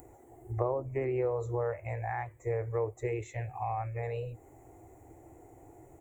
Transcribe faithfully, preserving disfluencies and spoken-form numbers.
Both videos were in active rotation on many